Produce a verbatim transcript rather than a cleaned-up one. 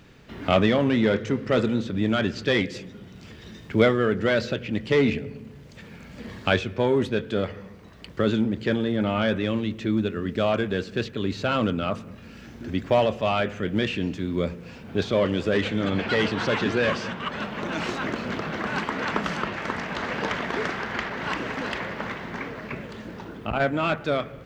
are the only uh, two presidents of the United States to ever address such an occasion. I suppose that uh, President McKinley and I are the only two that are regarded as fiscally sound enough to be qualified for admission to uh, this organization on an occasion such as this. I have not uh,